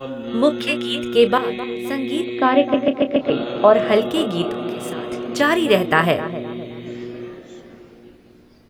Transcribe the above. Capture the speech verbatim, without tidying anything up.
मुख्य गीत के बाद संगीत कार्य और हल्के गीतों के साथ जारी रहता है।